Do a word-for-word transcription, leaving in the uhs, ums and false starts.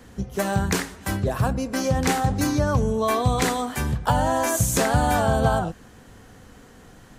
Ya Habibi ya Nabi Allah, Assalam.